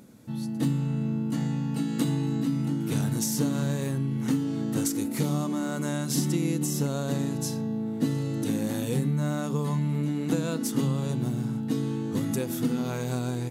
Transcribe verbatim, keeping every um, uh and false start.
Kann es sein, dass gekommen ist die Zeit der Erinnerung, der Träume und der Freiheit?